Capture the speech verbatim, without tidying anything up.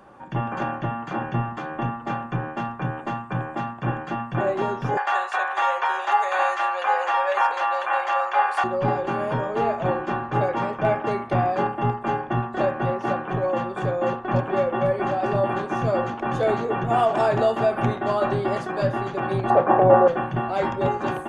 Show you how I love everybody, especially the being supporter. I was the